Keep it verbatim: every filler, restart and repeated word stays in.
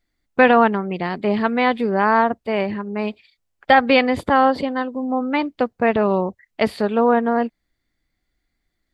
Pero bueno, mira, déjame ayudarte, déjame. También he estado así en algún momento, pero esto es lo bueno del